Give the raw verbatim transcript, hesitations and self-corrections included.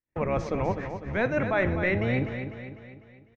for us to know whether by many